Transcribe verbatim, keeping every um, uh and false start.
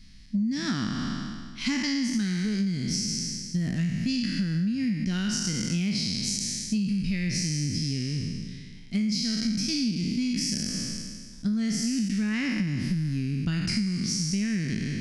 Now, heavens my witness, that I think her mere dust and ashes in comparison with you, and shall continue to think so, unless you drive her from you by too much severity.